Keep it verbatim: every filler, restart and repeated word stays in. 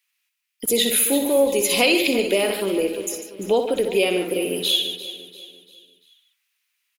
It is in fûgel dy't heech yn de bergen libbet, boppe de beammen griens.